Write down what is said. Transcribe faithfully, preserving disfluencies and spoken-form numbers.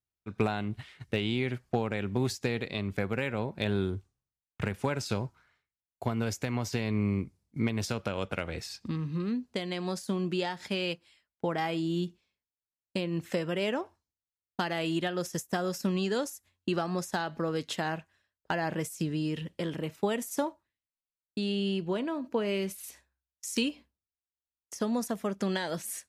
el plan de ir por el booster en febrero, el refuerzo, cuando estemos en Minnesota otra vez. Uh-huh. Tenemos un viaje por ahí en febrero para ir a los Estados Unidos y vamos a aprovechar para recibir el refuerzo. Y bueno, pues sí, somos afortunados.